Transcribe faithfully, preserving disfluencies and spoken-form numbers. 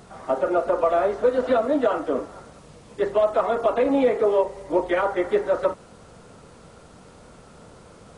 असर नसब बड़ा है, इस वजह से हम नहीं जानते हूं, इस बात का हमें पता ही नहीं है कि वो वो क्या थे, किस नसब